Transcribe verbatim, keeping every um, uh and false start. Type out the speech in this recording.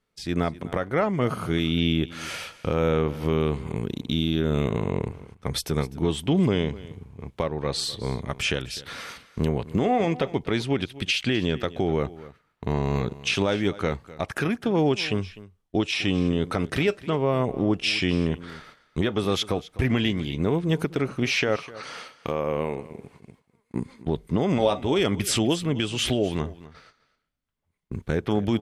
И на программах, и, э, в, и э, там, в стенах Госдумы пару раз э, общались. Вот. Но он такой производит впечатление такого э, человека открытого очень, очень конкретного, очень, я бы даже сказал, прямолинейного в некоторых вещах. Э, вот. Но молодой, амбициозный, безусловно. Поэтому будет